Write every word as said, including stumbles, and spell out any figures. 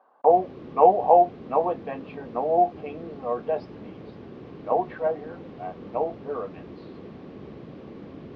No, no hope, no adventure, no kings or destinies, no treasure, and no pyramids.